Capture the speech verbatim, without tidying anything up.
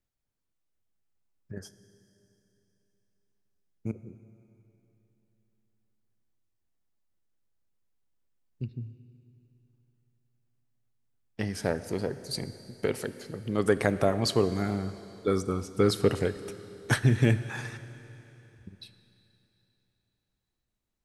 Es- Ujú, ujú. Exacto, exacto, sí. Perfecto. Nos decantamos por una, los dos. Entonces, perfecto.